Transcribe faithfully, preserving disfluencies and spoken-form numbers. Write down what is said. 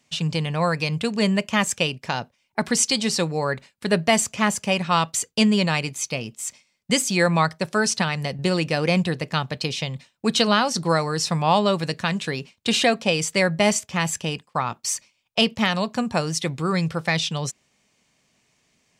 Washington and Oregon to win the Cascade Cup, a prestigious award for the best Cascade hops in the United States. This year marked the first time that Billy Goat entered the competition, which allows growers from all over the country to showcase their best Cascade crops. A panel composed of brewing professionals